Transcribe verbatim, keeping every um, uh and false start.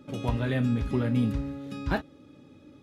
kwa kuangalia mmekula nini.